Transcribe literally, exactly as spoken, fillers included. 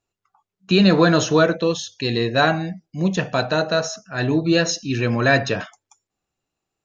Tiene buenos huertos que le dan muchas patatas, alubias y remolacha.